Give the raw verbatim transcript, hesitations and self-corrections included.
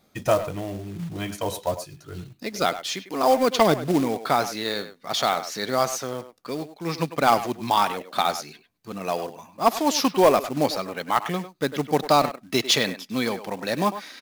citate, nu, nu existau spații între ele. Exact. Și până la urmă cea mai bună ocazie, așa, serioasă, că Cluj nu prea a avut mari ocazii până la urmă. A fost șutul ăla frumos al lui Remaclă, pentru un portar decent nu e o problemă,